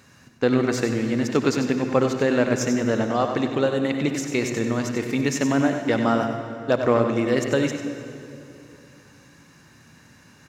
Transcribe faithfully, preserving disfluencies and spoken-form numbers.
Te lo reseño, y en esta ocasión tengo para ustedes la reseña de la nueva película de Netflix que estrenó este fin de semana llamada La probabilidad estadística.